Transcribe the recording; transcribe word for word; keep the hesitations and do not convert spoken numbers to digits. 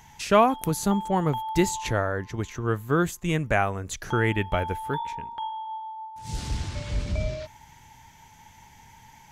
Shock was some form of discharge which reversed the imbalance created by the friction.